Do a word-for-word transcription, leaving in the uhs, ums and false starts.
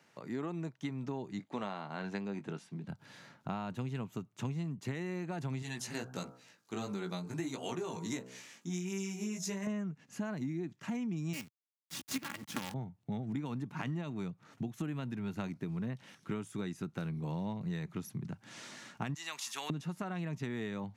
어, 이런 느낌도 있구나 하는 생각이 들었습니다. 아, 정신없었, 정신, 제가 정신을 차렸던 그런 노래방. 근데 이게 어려워. 이게, 이젠 사랑, 이게 타이밍이 쉽지가 않죠. 어, 우리가 언제 봤냐고요. 목소리만 들으면서 하기 때문에 그럴 수가 있었다는 거. 예, 그렇습니다. 안진영 씨, 저 오늘 첫사랑이랑 제외예요.